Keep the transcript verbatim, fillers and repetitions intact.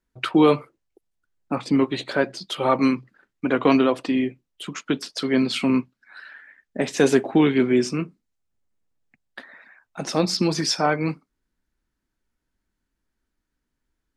Tour noch die Möglichkeit zu haben, mit der Gondel auf die Zugspitze zu gehen, ist schon echt sehr, sehr cool gewesen. Ansonsten muss ich sagen,